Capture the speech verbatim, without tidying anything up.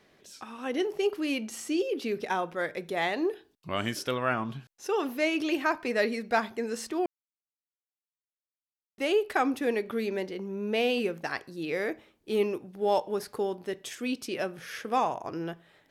Oh, I didn't think we'd see Duke Albert again. Well, he's still around. So vaguely happy that he's back in the story. They come to an agreement in May of that year in what was called the Treaty of Schwan.